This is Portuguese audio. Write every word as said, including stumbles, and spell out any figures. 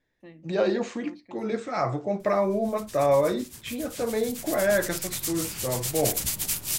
Sei. E aí eu fui Acho que eu colher, sei. falei, ah, vou comprar uma tal. Aí tinha também cueca, essas coisas e tal. Bom,